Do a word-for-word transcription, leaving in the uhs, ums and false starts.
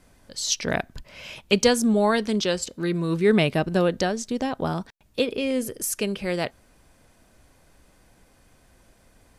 strip. It does more than just remove your makeup, though it does do that well. It is skincare that